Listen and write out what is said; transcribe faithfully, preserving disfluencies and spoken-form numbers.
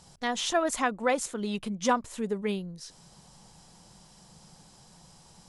Now show us how gracefully you can jump through the rings.